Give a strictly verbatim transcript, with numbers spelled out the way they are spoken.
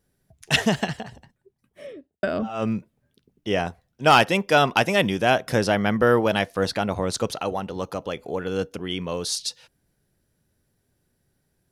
So Um, yeah. No, I think um I think I knew that because I remember when I first got into horoscopes, I wanted to look up like what are the three most